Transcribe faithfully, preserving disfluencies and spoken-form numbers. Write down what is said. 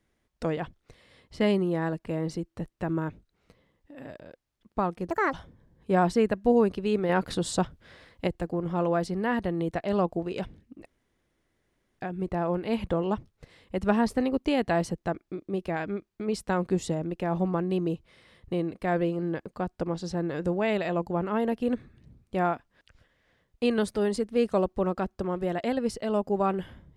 toja. Sen jälkeen sitten tämä äh, palkinto. Ja siitä puhuinkin viime jaksossa, että kun haluaisin nähdä niitä elokuvia, äh, mitä on ehdolla, että vähän sitä niin kuin tietäisi, että mikä, mistä on kyse, mikä on homman nimi, niin kävin katsomassa sen The Whale-elokuvan ainakin. Ja innostuin sitten viikonloppuna katsomaan vielä Elvis-elokuvan.